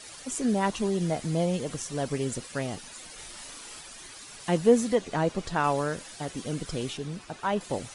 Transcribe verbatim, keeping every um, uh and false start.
Listen naturally met many of the celebrities of France. I visited the Eiffel Tower at the invitation of Eiffel,